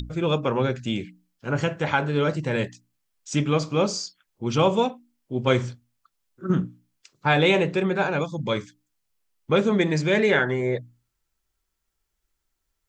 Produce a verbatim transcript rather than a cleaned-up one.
في لغات برمجه كتير. انا خدت لحد دلوقتي ثلاثه: سي بلس بلس وجافا وبايثون. حاليا الترم ده انا باخد بايثون. بايثون بالنسبه لي يعني